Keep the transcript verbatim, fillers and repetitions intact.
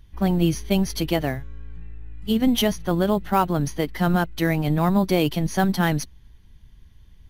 these things together. Even just the little problems that come up during a normal day can sometimes